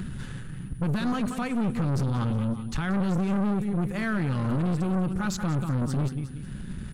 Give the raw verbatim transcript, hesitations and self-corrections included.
But then, like, Fight Week comes along, and Tyron does the interview with, with Ariel, and then he's doing the press conference, and he's,